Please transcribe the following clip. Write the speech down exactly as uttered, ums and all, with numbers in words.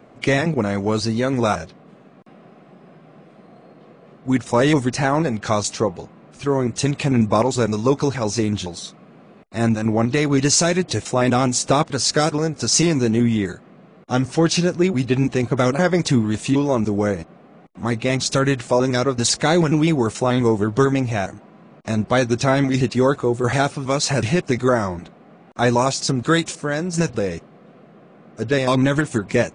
gang when I was a young lad. We'd fly over town and cause trouble, throwing tin cannon bottles at the local Hells Angels. And then one day we decided to fly non-stop to Scotland to see in the new year. Unfortunately, we didn't think about having to refuel on the way. My gang started falling out of the sky when we were flying over Birmingham. And by the time we hit York, over half of us had hit the ground. I lost some great friends that day. A day I'll never forget.